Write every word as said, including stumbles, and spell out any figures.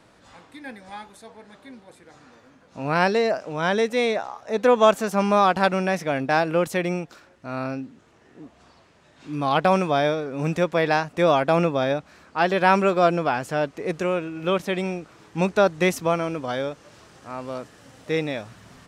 उहाँले उहाँले चाहिँ यत्रो वर्षसम्म अठार उन्नाइस घन्टा लोड सेडिङ हटाउनु भयो हुन्थ्यो पहिला, त्यो हटाउनु भयो। अहिले राम्रो गर्नु भएको छ, यत्रो लोड सेडिङ मुक्त देश बनाउनु भयो। अब त्यही नै हो।